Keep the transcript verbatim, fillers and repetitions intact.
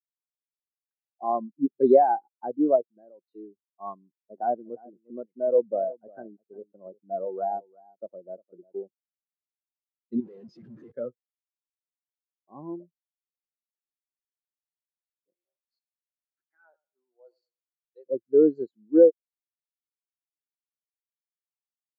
Um, but yeah, I do like metal too. Um, like I haven't listened to too much metal, but I kind of used to listen to like metal rap, stuff like that. That's pretty cool. Any bands you can think of? Um, like there was this real